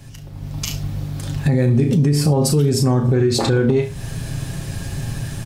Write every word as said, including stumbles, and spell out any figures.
Again, th this also is not very sturdy.